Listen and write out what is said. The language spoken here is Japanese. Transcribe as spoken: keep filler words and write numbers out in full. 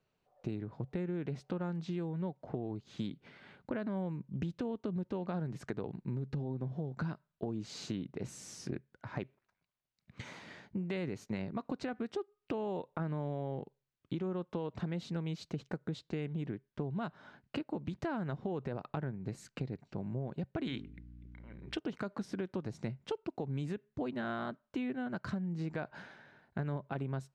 ているホテルレストラン需要のコーヒー、これあの微糖と無糖があるんですけど、無糖の方が美味しいです。はい。でですね、まあ、こちらちょっとあのいろいろと試し飲みして比較してみると、まあ結構ビターな方ではあるんですけれども、やっぱりちょっと比較するとですね、ちょっとこう水っぽいなっていうような感じがあのあります。